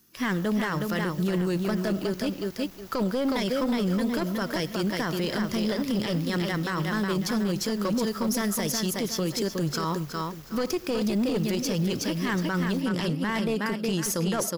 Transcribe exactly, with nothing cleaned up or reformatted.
Hàng đông đảo và được nhiều người quan tâm yêu thích. yêu thích. Cổng game này không ngừng nâng cấp và cải tiến cả về âm thanh lẫn hình ảnh nhằm đảm bảo mang đến cho người chơi có một không gian giải trí tuyệt vời chưa từng có. Với thiết kế nhấn điểm về trải nghiệm khách hàng bằng những hình ảnh ba D cực kỳ sống động,